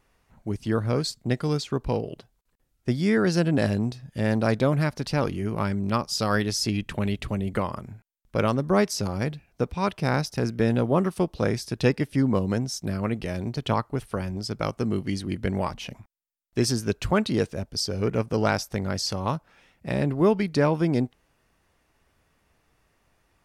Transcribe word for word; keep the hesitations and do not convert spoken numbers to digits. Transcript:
with your host, Nicholas Rapold. The year is at an end, and I don't have to tell you I'm not sorry to see twenty twenty gone. But on the bright side, the podcast has been a wonderful place to take a few moments now and again to talk with friends about the movies we've been watching. This is the twentieth episode of The Last Thing I Saw, and we'll be delving into